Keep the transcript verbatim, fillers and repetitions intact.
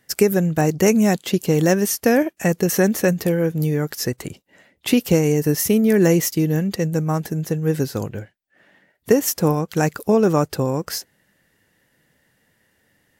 It's given by Degna Chike Levister at the Zen Center of New York City. Chike is a senior lay student in the Mountains and Rivers Order. This talk, like all of our talks,